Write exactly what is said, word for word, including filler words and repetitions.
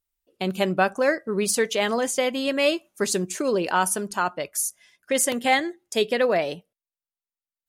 and Ken Buckler, a research analyst at E M A, for some truly awesome topics. Chris and Ken, take it away.